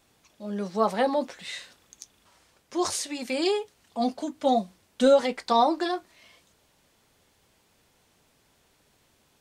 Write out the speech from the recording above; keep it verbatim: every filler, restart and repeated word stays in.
On ne le voit vraiment plus. Poursuivez en coupant deux rectangles